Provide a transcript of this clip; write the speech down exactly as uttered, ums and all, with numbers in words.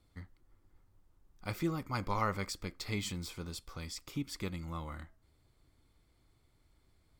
I feel like my bar of expectations for this place keeps getting lower.